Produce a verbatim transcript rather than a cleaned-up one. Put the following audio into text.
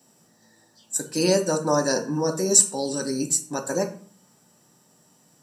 Ferkear dat nei de Noardeastpolder ried, moat terecht.